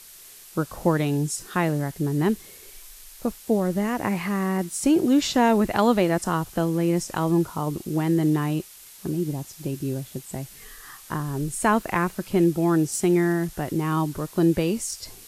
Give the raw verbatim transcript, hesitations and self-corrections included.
recordings. Highly recommend them. Before that, I had Saint Lucia with Elevate. That's off the latest album called When the Night, or maybe that's a debut, I should say. Um, South African-born singer, but now Brooklyn-based.